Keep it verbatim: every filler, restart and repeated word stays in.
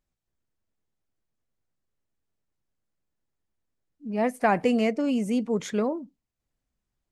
यार स्टार्टिंग है तो इजी पूछ लो।